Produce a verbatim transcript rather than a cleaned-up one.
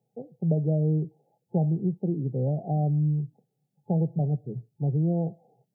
sebagai suami istri gitu ya, um, solid banget sih. Maksudnya